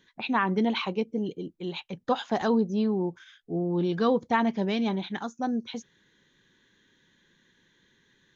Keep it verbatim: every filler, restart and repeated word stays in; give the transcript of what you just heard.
احنا عندنا الحاجات ال- ال- ال- التحفة قوي دي و... والجو بتاعنا كمان، يعني احنا اصلا تحس